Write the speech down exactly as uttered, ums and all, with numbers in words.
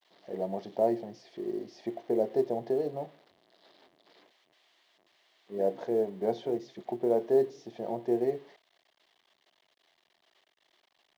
Et il a mangé tarif, hein, il s'est fait, il s'est fait couper la tête et enterrer, non? Et après, bien sûr, il s'est fait couper la tête, il s'est fait enterrer.